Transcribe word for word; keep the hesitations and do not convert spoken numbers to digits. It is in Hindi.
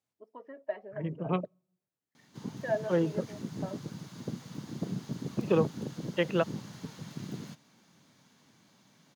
उसको सिर्फ पैसे वही समझो। तो। चलो वही ठीक है तो। तुम बताओ। चलो एक लाख